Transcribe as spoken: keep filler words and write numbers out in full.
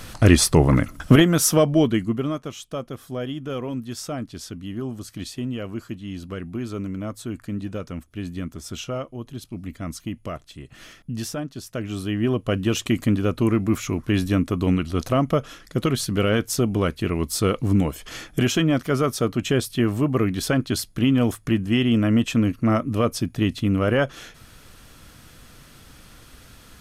арестованы. Время свободы. Губернатор штата Флорида Рон Десантис объявил в воскресенье о выходе из борьбы за номинацию кандидатом в президенты США от республиканской партии. Десантис также заявил о поддержке кандидатуры бывшего президента Дональда Трампа, который собирается баллотироваться вновь. Решение отказаться от участия в выборах Десантис принял в преддверии намеченных на двадцать третье января